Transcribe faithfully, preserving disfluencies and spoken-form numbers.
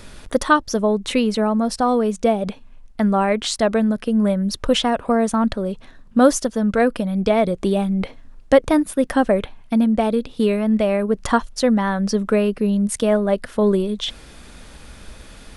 The tops of old trees are almost always dead, and large, stubborn-looking limbs push out horizontally, most of them broken and dead at the end, but densely covered and embedded here and there with tufts or mounds of gray-green scale-like foliage.